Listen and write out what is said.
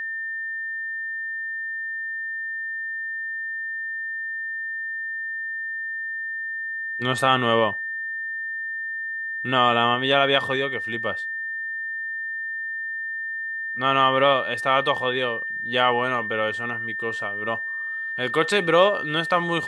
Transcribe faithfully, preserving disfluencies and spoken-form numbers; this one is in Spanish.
No estaba nuevo. No, la mamilla la había jodido que flipas. No, no, bro, estaba todo jodido. Ya, bueno, pero eso no es mi cosa, bro. El coche, bro, no está muy